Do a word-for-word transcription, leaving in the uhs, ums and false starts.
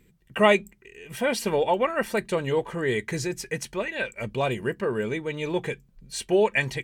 Craig, first of all, I want to reflect on your career because it's it's been a, a bloody ripper, really, when you look at sport and technology.